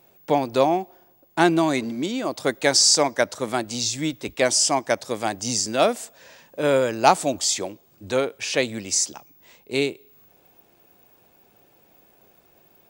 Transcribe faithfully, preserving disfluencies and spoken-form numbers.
pendant un an et demi, entre quinze cent quatre-vingt-dix-huit et quinze cent quatre-vingt-dix-neuf, euh, la fonction de Cheikh ul-Islam. Et